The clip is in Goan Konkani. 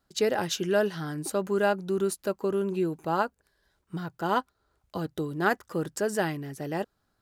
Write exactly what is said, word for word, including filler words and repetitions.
चेर आशिल्लो ल्हानसो बुराक दुरुस्त करून घेवपाक म्हाका अतोनात खर्च जायना जाल्यार?